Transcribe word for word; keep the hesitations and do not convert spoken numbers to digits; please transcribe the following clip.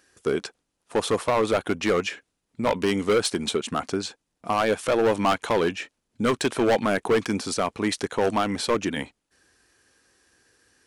that, for so far as I could judge, not being versed in such matters, I, a fellow of my college, noted for what my acquaintances are pleased to call my misogyny.